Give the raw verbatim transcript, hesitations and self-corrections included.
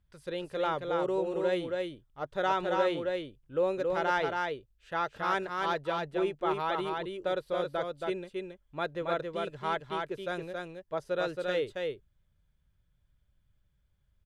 श्रृंखला बोरो मुरई, अथरा मुरई, लोंगथराई, शाखान आ जम्पुई पहाड़ी उत्तर सँ दक्षिण मध्यवर्ती घाटीक संग पसरल छै।